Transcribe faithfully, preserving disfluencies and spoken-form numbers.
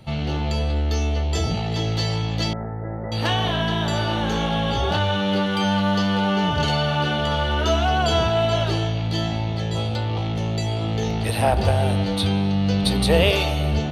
It happened today.